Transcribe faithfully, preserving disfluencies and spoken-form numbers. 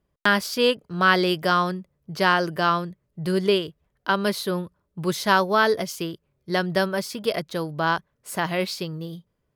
ꯅꯥꯁꯤꯛ, ꯃꯥꯂꯦꯒꯥꯎꯟ, ꯖꯜꯒꯥꯎꯟ, ꯙꯨꯂꯦ ꯑꯃꯁꯨꯡ ꯚꯨꯁꯥꯋꯥꯜ ꯑꯁꯤ ꯂꯝꯗꯝ ꯑꯁꯤꯒꯤ ꯑꯆꯧꯕ ꯁꯍꯔꯁꯤꯡꯅꯤ꯫